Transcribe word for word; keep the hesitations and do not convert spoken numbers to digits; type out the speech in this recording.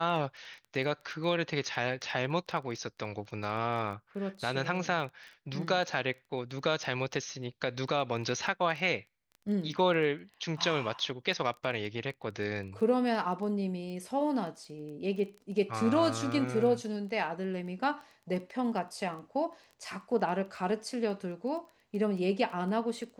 아, 내가 그거를 되게 잘, 잘못하고 있었던 거구나. 나는 그렇지. 항상 응, 누가 잘했고, 누가 잘못했으니까 누가 먼저 사과해. 응. 이거를 중점을 맞추고 계속 아빠랑 얘기를 했거든. 그러면 아버님이 서운하지. 이게, 이게 들어주긴 아, 들어주는데 아들내미가 내 편 같지 않고 자꾸 나를 가르치려 들고 이러면 얘기 안 하고 싶고